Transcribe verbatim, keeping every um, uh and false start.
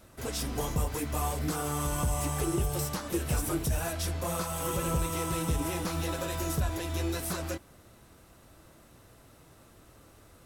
What you want, but we both know. You can never stop it, I'm untouchable. Everybody wanna get me and hear me, and nobody can stop me in the seven.